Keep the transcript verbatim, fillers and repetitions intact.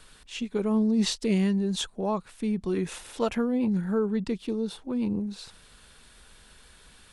She could only stand and squawk feebly, fluttering her ridiculous wings.